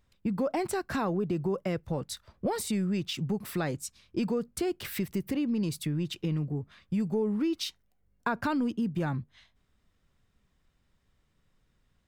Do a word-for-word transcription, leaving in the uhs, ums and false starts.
You go enter car wey dey go airport. Once you reach, book flight. E go take fifty-three minutes to reach Enugu. You go reach Akanu Ibiam.